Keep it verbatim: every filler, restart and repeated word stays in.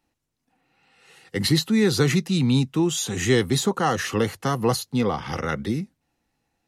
Existuje zažitý mýtus, že vysoká šlechta vlastnila hrady,